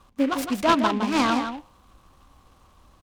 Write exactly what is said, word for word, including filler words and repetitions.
They must be done by now.